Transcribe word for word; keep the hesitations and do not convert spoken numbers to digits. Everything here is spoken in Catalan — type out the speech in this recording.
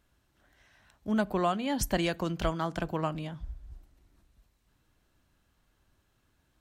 Una colònia estaria contra una altra colònia.